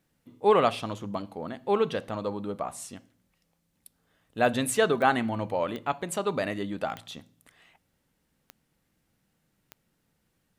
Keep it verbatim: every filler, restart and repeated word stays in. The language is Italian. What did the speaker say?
o lo lasciano sul bancone o lo gettano dopo due passi. L'Agenzia Dogane e Monopoli ha pensato bene di aiutarci.